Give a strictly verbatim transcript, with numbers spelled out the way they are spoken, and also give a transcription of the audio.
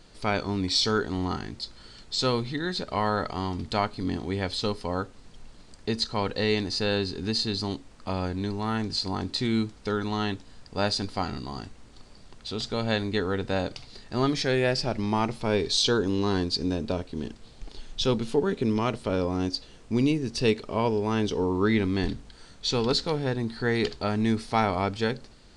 only certain lines. So here's our um, document we have so far. It's called A, and it says this is a new line, this is line two, third line, last and final line. So let's go ahead and get rid of that, and let me show you guys how to modify certain lines in that document. So before we can modify the lines, we need to take all the lines or read them in. So let's go ahead and create a new file object.